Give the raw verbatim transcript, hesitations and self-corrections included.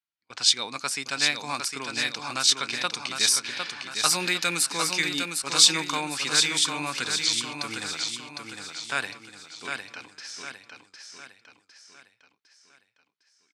私がお腹すいたね、ご飯作ろうねと話しかけた時です。遊んでいた息子は急に私の顔の左後ろのあたりをじーっと見ながら、誰と言ったのです。